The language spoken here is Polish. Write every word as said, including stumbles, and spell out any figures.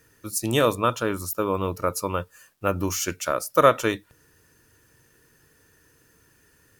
nie oznacza, że zostały one utracone na dłuższy czas. To raczej